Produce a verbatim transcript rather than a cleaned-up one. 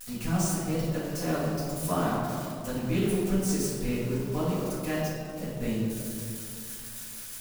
He cast the head and the tail into the fire. Then a beautiful princess appeared with the body of the cat at bay.